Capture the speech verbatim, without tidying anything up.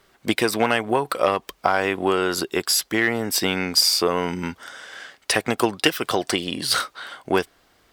because when I woke up, I was experiencing some technical difficulties with